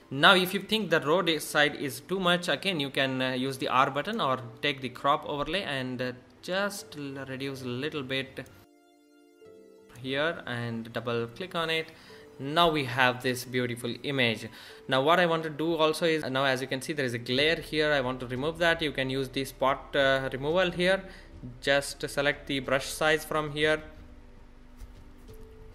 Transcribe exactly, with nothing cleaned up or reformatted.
Now if you think the road side is too much, again you can uh, use the R button or take the crop overlay and uh, just reduce a little bit here and double click on it. Now we have this beautiful image. Now what I want to do also is, now as you can see there is a glare here, I want to remove that. You can use the spot uh, removal here. Just select the brush size from here